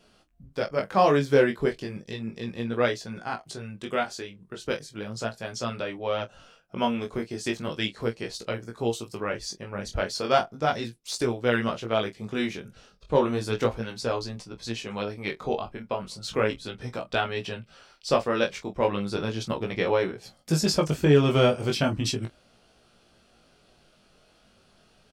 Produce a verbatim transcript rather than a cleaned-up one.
that that car is very quick in, in, in, in the race, and Abt and Di Grassi, respectively, on Saturday and Sunday were among the quickest, if not the quickest, over the course of the race in race pace. So that that is still very much a valid conclusion. The problem is they're dropping themselves into the position where they can get caught up in bumps and scrapes and pick up damage and suffer electrical problems that they're just not going to get away with. Does this have the feel of a of a championship?